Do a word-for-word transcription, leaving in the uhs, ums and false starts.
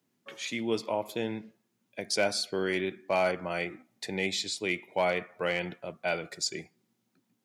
She was often exasperated by my tenaciously quiet brand of advocacy.